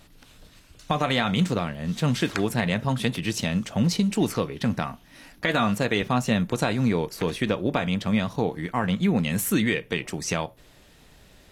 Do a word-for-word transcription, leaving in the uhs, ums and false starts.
澳大利亚民主党人正试图在联邦选举之前重新注册为政党。该党在被发现不再拥有所需的五百名成员后，于二零一五年四月被注销。